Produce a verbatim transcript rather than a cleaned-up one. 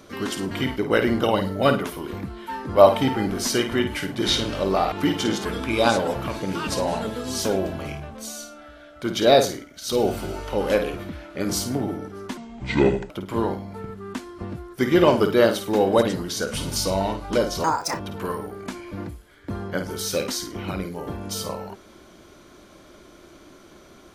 which will keep the wedding going wonderfully while keeping the sacred tradition alive. Features the piano accompanied song Soulmates, the jazzy, soulful, poetic, and smooth Jump the Broom, the get on the dance floor wedding reception song Let's All Jump the Broom, and the sexy honeymoon song.